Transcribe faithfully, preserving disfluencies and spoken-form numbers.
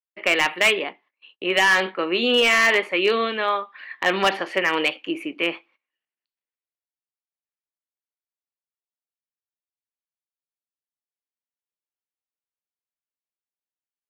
de la playa y daban comida, desayuno, almuerzo, cena, una exquisitez.